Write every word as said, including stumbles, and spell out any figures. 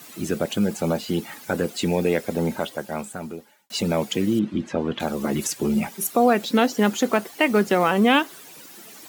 i zobaczymy, co nasi adepci Młodej Akademii Hashtag Ensemble się nauczyli i co wyczarowali wspólnie. Społeczność na przykład tego działania